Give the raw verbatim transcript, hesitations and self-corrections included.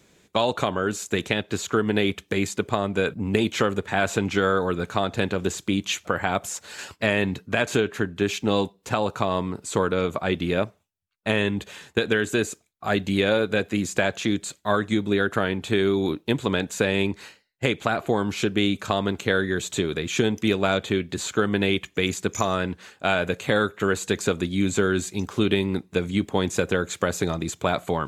all comers. They can't discriminate based upon the nature of the passenger or the content of the speech, perhaps. And that's a traditional telecom sort of idea. And that there's this idea that these statutes arguably are trying to implement, saying, hey, platforms should be common carriers too. They shouldn't be allowed to discriminate based upon uh, the characteristics of the users, including the viewpoints that they're expressing on these platforms.